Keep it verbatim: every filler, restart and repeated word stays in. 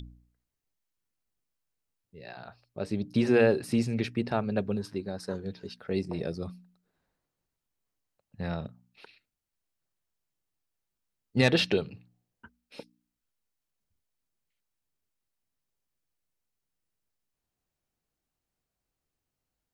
Ja, was sie diese Season gespielt haben in der Bundesliga, ist ja wirklich crazy. Also, ja. Ja, das stimmt.